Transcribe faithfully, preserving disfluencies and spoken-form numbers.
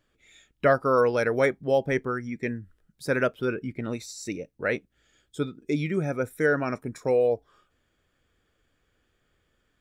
darker or lighter white wallpaper, you can set it up so that you can at least see it, right? So you do have a fair amount of control.